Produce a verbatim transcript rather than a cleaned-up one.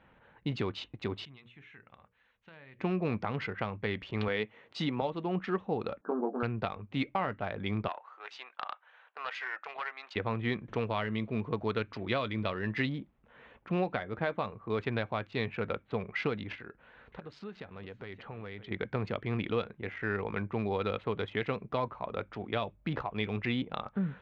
一九九七年去世啊，在中共党史上被评为继毛泽东之后的中国共产党第二代领导核心啊，那么是中国人民解放军中华人民共和国的主要领导人之一，中国改革开放和现代化建设的总设计师。他的思想呢也被称为这个邓小平理论，也是我们中国的所有的学生高考的主要必考内容之一啊。嗯，